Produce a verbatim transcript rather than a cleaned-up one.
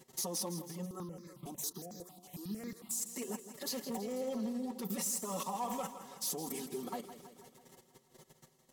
Så som vinden man står helt stilla och mot västerhavet, så vill du mig.